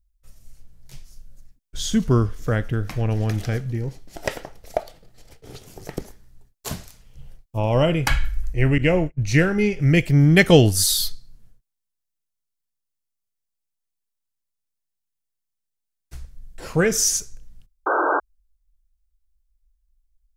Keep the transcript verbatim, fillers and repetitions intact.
super fractor one oh one type deal. Alrighty, here we go. Jeremy McNichols. Chris